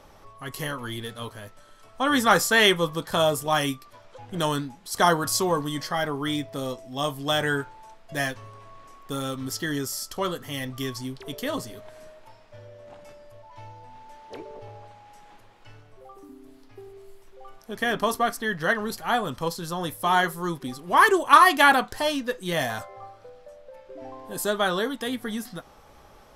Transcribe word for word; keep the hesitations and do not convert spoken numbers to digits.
I can't read it. Okay. Only reason I saved was because, like, you know, in Skyward Sword, when you try to read the love letter that the mysterious toilet hand gives you, it kills you. Okay, the postbox near Dragon Roost Island. Postage is only five rupees. Why do I gotta pay the... Yeah. Said by Larry, thank you for using the...